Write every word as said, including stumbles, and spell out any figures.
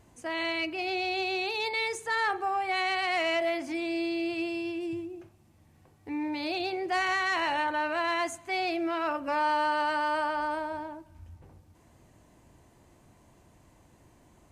Sangin saboyerji mindal vasti moga